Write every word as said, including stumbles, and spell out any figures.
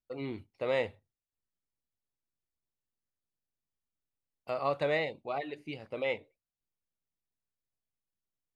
امم تمام. اه, آه تمام، والف فيها تمام.